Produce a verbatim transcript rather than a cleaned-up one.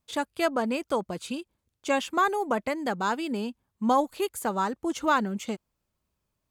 શક્ય બને તો પછી, ચશ્માનું બટન દબાવીને મૌખિક સવાલ પૂછવાનો છે.